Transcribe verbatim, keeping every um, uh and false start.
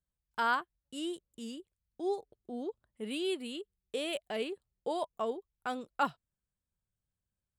आ इ ई उ ऊ ऋ ॠ ए ऐ ओ औ अं अः।